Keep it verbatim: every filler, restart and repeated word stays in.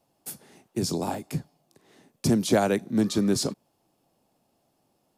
is like. Tim Chaddick mentioned this